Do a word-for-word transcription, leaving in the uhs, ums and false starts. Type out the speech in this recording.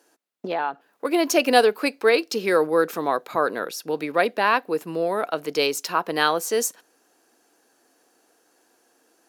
Yeah. We're going to take another quick break to hear a word from our partners. We'll be right back with more of the day's top analysis.